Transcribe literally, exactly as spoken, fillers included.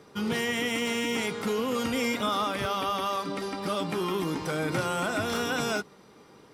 में खूनी आया कबूतर